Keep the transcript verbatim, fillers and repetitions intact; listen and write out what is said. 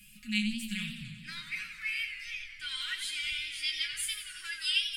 nejvíc trápí.